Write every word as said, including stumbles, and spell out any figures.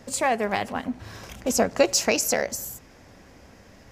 Let's try the red one. These are good tracers.